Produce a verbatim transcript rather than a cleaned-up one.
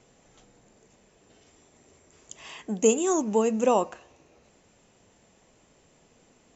daniel boy broke